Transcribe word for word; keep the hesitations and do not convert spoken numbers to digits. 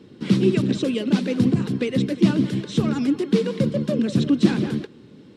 Y yo que soy el rapper, un rapper especial, solamente pido que te pongas a escuchar.